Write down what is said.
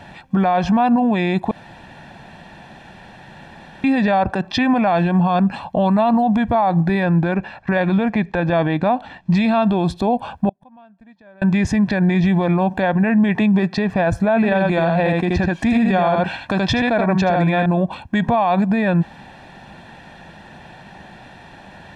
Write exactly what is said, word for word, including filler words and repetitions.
ਮੁਲਾਜ਼ਮਾਂ ਨੂੰ ਇਹ ਵੀਹ ਹਜ਼ਾਰ ਕੱਚੇ ਮੁਲਾਜ਼ਮ ਹਨ, ਉਹਨਾਂ ਨੂੰ ਵਿਭਾਗ ਦੇ ਅੰਦਰ ਰੈਗੂਲਰ ਕੀਤਾ ਜਾਵੇਗਾ। ਜੀ ਹਾਂ ਦੋਸਤੋ, ਮੁੱਖ ਮੰਤਰੀ ਚਰਨਜੀਤ ਸਿੰਘ ਚੰਨੀ ਜੀ ਵੱਲੋਂ ਕੈਬਨਿਟ ਮੀਟਿੰਗ ਵਿੱਚ ਇਹ ਫੈਸਲਾ ਲਿਆ ਗਿਆ ਹੈ ਕਿ ਛੱਤੀ ਹਜ਼ਾਰ ਕੱਚੇ ਕਰਮਚਾਰੀਆਂ ਨੂੰ ਵਿਭਾਗ ਦੇ ਅੰਦਰ